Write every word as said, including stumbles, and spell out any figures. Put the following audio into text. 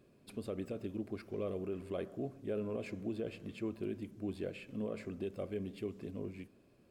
Responsabilitate grupul școlar Aurel Vlaicu, iar în orașul Buziaș, Liceul Teoretic Buziaș. În orașul Det avem Liceul Tehnologic